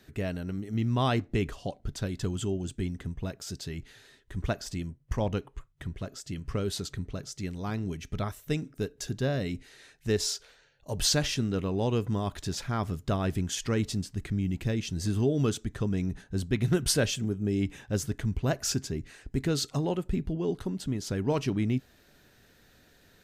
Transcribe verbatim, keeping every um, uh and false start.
Again, and I mean, my big hot potato has always been complexity, complexity in product, complexity in process, complexity in language. But I think that today, this obsession that a lot of marketers have of diving straight into the communications is almost becoming as big an obsession with me as the complexity, because a lot of people will come to me and say, Roger, we need